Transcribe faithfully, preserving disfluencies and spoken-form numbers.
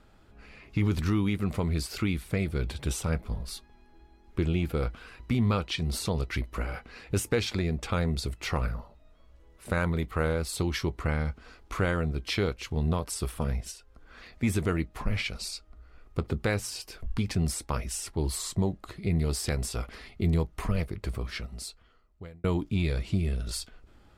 He withdrew even from his three favored disciples. Believer, be much in solitary prayer, especially in times of trial. Family prayer, social prayer, prayer in the church will not suffice. These are very precious, but the best beaten spice will smoke in your censer, in your private devotions, where no ear hears,